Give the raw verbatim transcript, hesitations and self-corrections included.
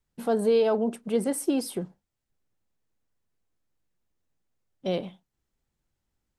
fazer algum tipo de exercício. É.